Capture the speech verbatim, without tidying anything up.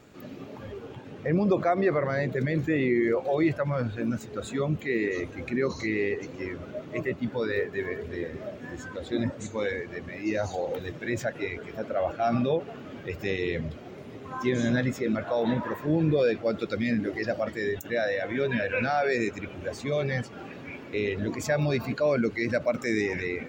El mundo cambia permanentemente y hoy estamos en una situación que, que creo que, que este tipo de, de, de, de situaciones, este tipo de, de medidas o de empresa que, que está trabajando, este, tiene un análisis del mercado muy profundo de cuánto también lo que es la parte de entrega de aviones, de aeronaves, de tripulaciones, eh, lo que se ha modificado en lo que es la parte de, de,